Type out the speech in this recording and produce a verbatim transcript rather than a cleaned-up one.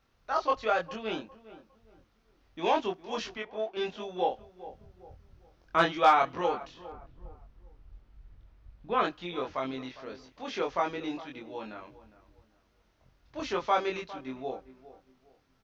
That's what you are doing. You want to push people into war, and you are abroad. Go and kill your family first. Push your family into the war now. Push your family to the war.